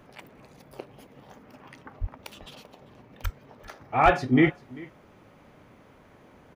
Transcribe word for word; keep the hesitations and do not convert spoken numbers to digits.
आज मीट